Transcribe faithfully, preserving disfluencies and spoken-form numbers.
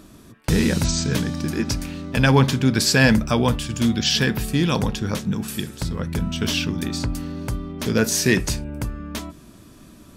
Okay, I've selected it. And I want to do the same. I want to do the shape fill. I want to have no fill, so I can just show this. So that's it.